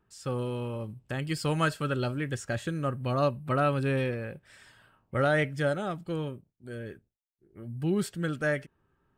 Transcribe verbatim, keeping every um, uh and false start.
so thank you so much for the lovely discussion, और बड़ा बड़ा मुझे बड़ा एक जो है ना आपको बूस्ट मिलता है